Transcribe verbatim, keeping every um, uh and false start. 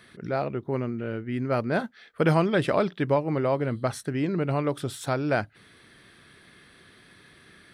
lærer du hvordan vinverden er. For det handler ikke alltid bare om å lage den beste vinen, men det handler også om å selge